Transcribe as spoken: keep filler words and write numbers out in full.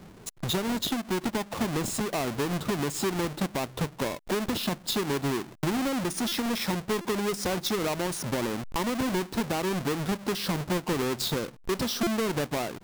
যারা হচ্ছেন প্রতিপক্ষ মেসি আর বন্ধু মেসির মধ্যে পার্থক্য কোনটা সবচেয়ে মধুর? লিওনেল মেসির সঙ্গে সম্পর্ক নিয়ে সার্জিও রামোস বলেন, আমাদের মধ্যে দারুণ বন্ধুত্বের সম্পর্ক রয়েছে, এটা সুন্দর ব্যাপার।